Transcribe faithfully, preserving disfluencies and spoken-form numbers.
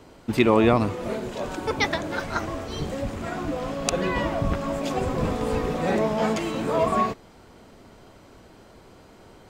Till dagarna.